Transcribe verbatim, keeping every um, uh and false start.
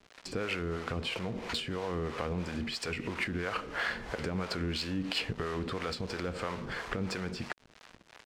Dépistage euh, gratuitement sur euh, par exemple des dépistages oculaires, dermatologiques, euh, autour de la santé de la femme, plein de thématiques.